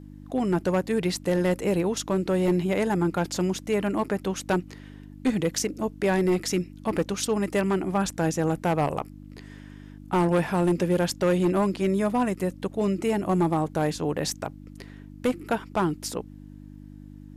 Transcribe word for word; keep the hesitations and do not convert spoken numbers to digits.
Kunnat ovat yhdistelleet eri uskontojen ja elämänkatsomustiedon opetusta yhdeksi oppiaineeksi opetussuunnitelman vastaisella tavalla. Aluehallintovirastoihin onkin jo valitettu kuntien omavaltaisuudesta. Pekka Pantsu.